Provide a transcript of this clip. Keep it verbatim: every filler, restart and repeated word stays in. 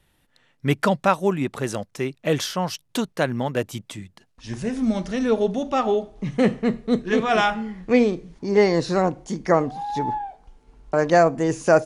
Mais quand Paro lui est présentée, elle change totalement d'attitude. Je vais vous montrer le robot Paro. Le voilà. Oui, il est gentil comme tout. Regardez ça.